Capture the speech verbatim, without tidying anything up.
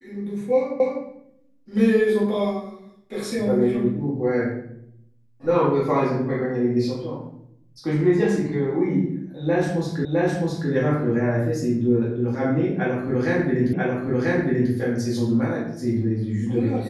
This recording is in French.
une ou deux fois, mais ils n'ont pas percé J'ai en pas gagné de coupe, ouais. Non, mais enfin, ils n'ont pas gagné la Ligue des Champions. Ce que je voulais dire, c'est que oui, là, je pense que l'erreur que le Real a fait, c'est de, de le ramener, alors que le Real venait de, alors que le Real venait de faire une saison de malade. C'est, il venait juste de Voilà,